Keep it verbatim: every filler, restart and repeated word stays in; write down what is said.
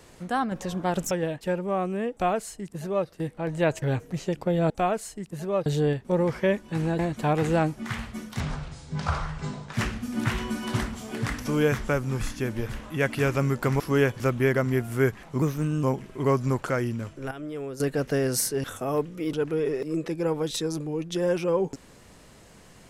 Damy też bardzo je. Czerwony pas i złoty. Ale dziadka mi się kojarzy pas i złoty ruchy na Tarzan. Czuję pewność siebie. Jak ja zamykam oczy, zabiera mnie w różnorodną krainę. Dla mnie muzyka to jest hobby, żeby integrować się z młodzieżą.